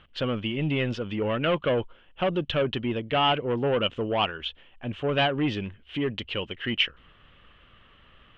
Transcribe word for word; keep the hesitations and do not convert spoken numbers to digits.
Some of the Indians of the Orinoco held the toad to be the god or lord of the waters, and for that reason feared to kill the creature.